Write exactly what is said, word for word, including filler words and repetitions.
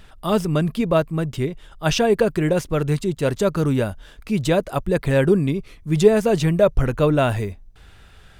आज मन की बात मध्ये अशा एका क्रीडा स्पर्धेची चर्चा करूया की ज्यात आपल्या खेळाडूंनी विजयाचा झेंडा फडकावला आहे.